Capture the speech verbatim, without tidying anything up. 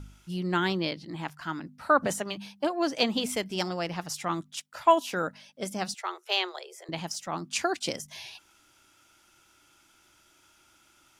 united and have common purpose. I mean, it was, and he said the only way to have a strong ch- culture is to have strong families and to have strong churches.